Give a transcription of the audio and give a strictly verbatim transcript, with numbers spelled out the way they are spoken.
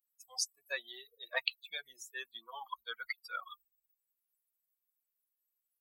réponse détaillée et actualisée du nombre de locuteurs.